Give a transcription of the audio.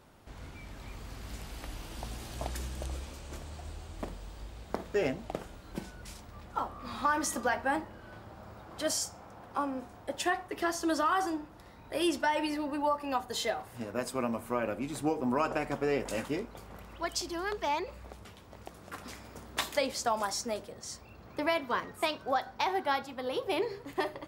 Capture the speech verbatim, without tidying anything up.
Ben? Oh, hi, Mister Blackburn. Just, um, attract the customer's eyes and these babies will be walking off the shelf. Yeah, that's what I'm afraid of. You just walk them right back up there, thank you. What you doing, Ben? Thief stole my sneakers. The red ones. Thank whatever God you believe in.